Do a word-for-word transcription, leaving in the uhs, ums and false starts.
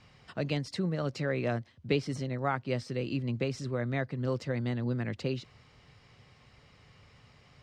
against two military uh, bases in Iraq yesterday evening, bases where American military men and women are stationed.